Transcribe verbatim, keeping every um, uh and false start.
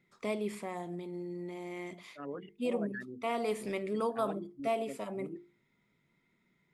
مختلفة، من آه، انا بقول لك تفكير اه يعني مختلف، من لغة يعني مختلفة، من